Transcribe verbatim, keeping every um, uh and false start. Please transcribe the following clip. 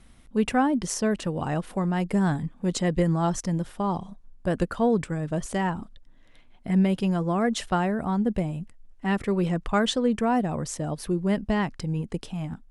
We tried to search a while for my gun, which had been lost in the fall, but the cold drove us out. And making a large fire on the bank, after we had partially dried ourselves, we went back to meet the camp.